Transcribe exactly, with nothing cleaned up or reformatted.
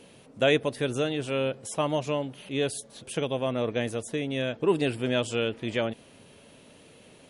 Daje potwierdzenie, że samorząd jest przygotowany organizacyjnie, również w wymiarze tych działań.